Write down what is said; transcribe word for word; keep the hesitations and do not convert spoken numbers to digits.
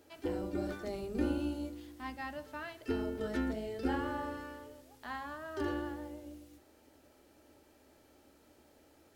out what they need. I gotta find out what they like.